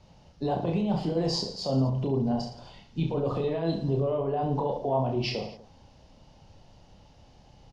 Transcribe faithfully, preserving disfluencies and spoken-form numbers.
Las pequeñas flores son nocturnas y por lo general de color blanco o amarillo.